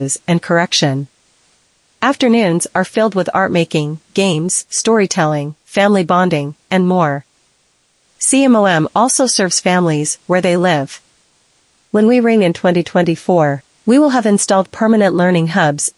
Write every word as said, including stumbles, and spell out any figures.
and correction. Afternoons are filled with art making, games, storytelling, family bonding, and more. C M O M also serves families where they live. When we ring in twenty twenty-four, we will have installed permanent learning hubs